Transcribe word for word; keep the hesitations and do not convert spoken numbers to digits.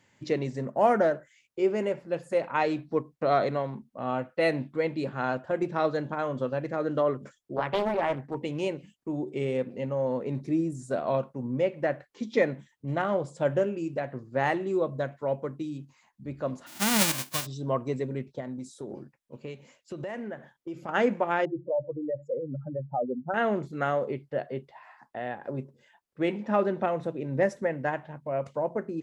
is in order, even if, let's say, I put, uh, you know, uh, ten, twenty, thirty thousand pounds or thirty thousand dollars, whatever I'm putting in to, uh, you know, increase or to make that kitchen, now suddenly that value of that property becomes high because it's mortgageable, it can be sold. Okay. So then if I buy the property, let's say in one hundred thousand pounds, now it, uh, it, uh, with twenty thousand pounds of investment, that uh, property